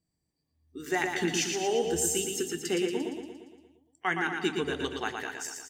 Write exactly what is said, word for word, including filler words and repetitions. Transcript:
that control the seats at the table are not people that look like us.